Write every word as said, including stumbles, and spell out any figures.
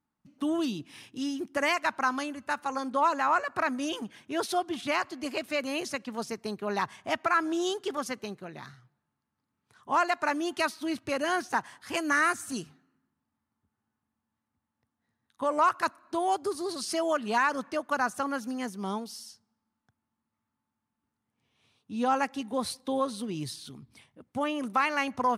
e entrega para a mãe, ele está falando, olha, olha para mim, eu sou objeto de referência que você tem que olhar, é para mim que você tem que olhar. Olha para mim que a sua esperança renasce. Coloca todos o seu olhar, o teu coração nas minhas mãos. E olha que gostoso isso. Põe, vai lá em Provérbios